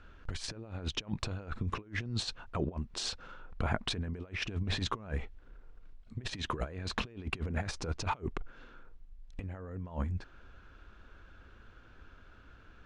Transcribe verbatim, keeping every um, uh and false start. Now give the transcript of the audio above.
Priscilla has jumped to her conclusions at once, perhaps in emulation of Missus Gray. Missus Gray has clearly given Hester to Hope in her own mind.